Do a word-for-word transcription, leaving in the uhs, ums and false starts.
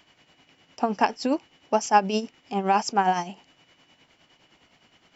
Tonkatsu Wasabi and Ras Malai